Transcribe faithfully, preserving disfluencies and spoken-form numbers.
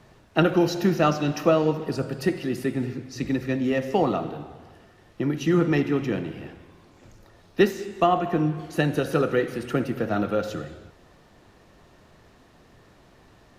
And of course, two thousand twelve is a particularly significant year for London, in which you have made your journey here. This Barbican Centre celebrates its twenty-fifth anniversary.